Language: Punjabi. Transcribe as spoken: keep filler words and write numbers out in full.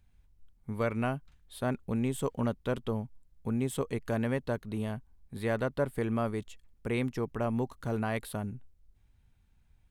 ਵਰਨਾ ਸੰਨ ਉੱਨੀ ਸੌ ਉਣੱਤਰ ਤੋਂ ਉੱਨੀ ਸੌ ਇਕੱਨਵੇਂ ਤੱਕ ਦੀਆਂ ਜ਼ਿਆਦਾਤਰ ਫਿਲਮਾਂ ਵਿੱਚ ਪ੍ਰੇਮ ਚੋਪੜਾ ਮੁੱਖ ਖਲਨਾਇਕ ਸਨ.